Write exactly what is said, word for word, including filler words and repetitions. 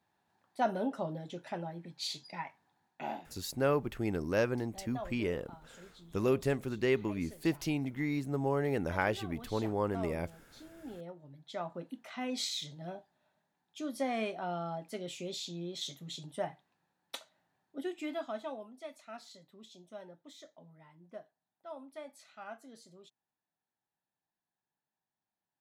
在门口呢，就看到一个乞丐。It's a snow between eleven and two p.m. The low temp for the day will be fifteen degrees in the morning, and the high should be twenty-one in the afternoon. 今年我们教会一开始呢，就在呃这个学习《使徒行传》，我就觉得好像我们在查《使徒行传》呢，不是偶然的。当我们在查这个《使徒行传》